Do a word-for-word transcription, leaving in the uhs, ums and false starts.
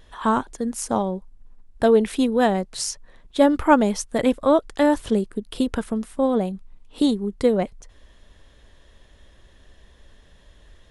heart and soul. Though in few words, Jem promised that if aught earthly could keep her from falling, he would do it.